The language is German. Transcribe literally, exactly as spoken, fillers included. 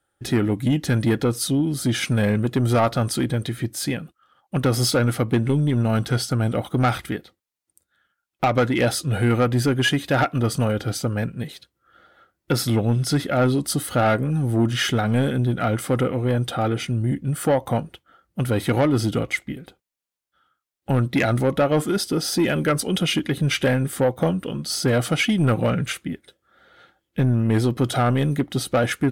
Theologie tendiert dazu, sich schnell mit dem Satan zu identifizieren. Und das ist eine Verbindung, die im Neuen Testament auch gemacht wird. Aber die ersten Hörer dieser Geschichte hatten das Neue Testament nicht. Es lohnt sich also zu fragen, wo die Schlange in den altvorderorientalischen Mythen vorkommt und welche Rolle sie dort spielt. Und die Antwort darauf ist, dass sie an ganz unterschiedlichen Stellen vorkommt und sehr verschiedene Rollen spielt. In Mesopotamien gibt es beispielsweise